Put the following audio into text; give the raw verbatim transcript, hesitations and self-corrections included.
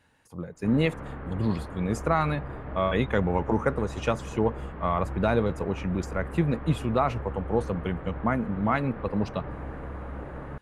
Поставляется нефть в дружественные страны, и как бы вокруг этого сейчас все распедаливается очень быстро, активно, и сюда же потом просто примкнет майнинг, потому что